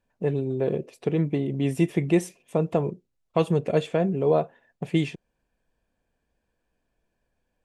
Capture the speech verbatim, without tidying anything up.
التستورين بي... بيزيد في الجسم، فانت م- خلاص ما تبقاش فاهم اللي هو مفيش.